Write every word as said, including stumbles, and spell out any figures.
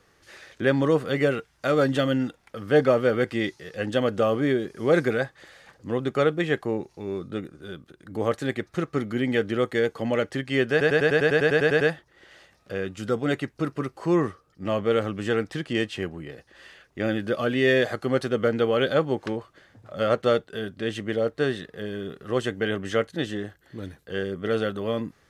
لی مروف اگر او انجام وگا و وکی انجام داوی ورگره مروف دکاره بیشه که گوهرتینه که پر پر گرینگ یا دیرو که کامارا ترکیه ده جدابونه که پر پر کور نابره هل بجرن ترکیه چه بویه یعنی ده آلیه حکومت ده بندواره او بکو حتی دیجی بیراته روشک بری هل بجارتینه جی براز اردوغان